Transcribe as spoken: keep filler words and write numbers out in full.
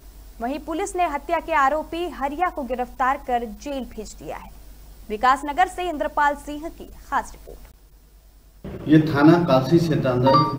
वहीं पुलिस ने हत्या के आरोपी हरिया को गिरफ्तार कर जेल भेज दिया है। विकासनगर से इंद्रपाल सिंह की खास रिपोर्ट। ये थाना काशी क्षेत्र अंदर